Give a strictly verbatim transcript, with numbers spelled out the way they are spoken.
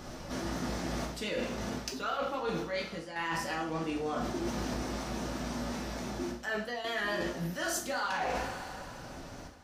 Two. So I would probably break his ass at one v one. And then this guy